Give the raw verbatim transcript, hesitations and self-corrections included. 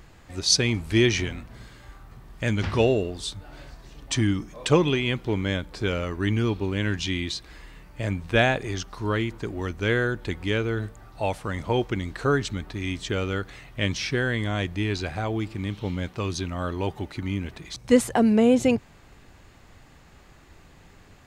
The same vision and the goals to totally implement uh, renewable energies, and that is great that we're there together offering hope and encouragement to each other and sharing ideas of how we can implement those in our local communities. This amazing